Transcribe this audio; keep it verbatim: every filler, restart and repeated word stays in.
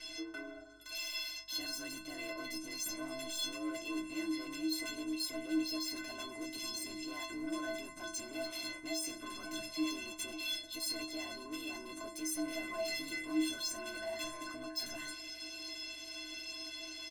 Chers auditeurs et auditrices, bonjour et bienvenue sur l'émission Le Niger sur Kalango diffusée via nos radios partenaires. Merci pour votre fidélité. Je suis Rekia Arimi et à mes côtés Samira Waifi. Bonjour Samira, comment tu vas?